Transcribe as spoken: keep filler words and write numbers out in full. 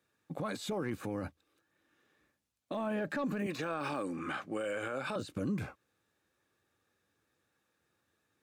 quite sorry for her. I accompanied her home, where her husband